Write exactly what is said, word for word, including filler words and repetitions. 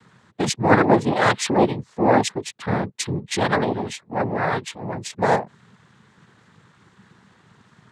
This model is actually a force which turned two generators one way towards north.